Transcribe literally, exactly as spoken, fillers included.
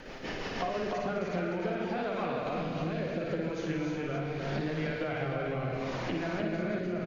أو الترك المباح هذا غلط. لا يترك المسلم الذي أباحه الله، إنما